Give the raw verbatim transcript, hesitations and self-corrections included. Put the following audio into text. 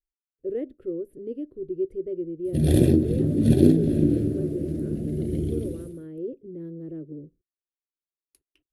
Red Cross nĩ gĩkundi gĩteithagĩrĩria andũ arĩa wa maĩ na ng'aragu.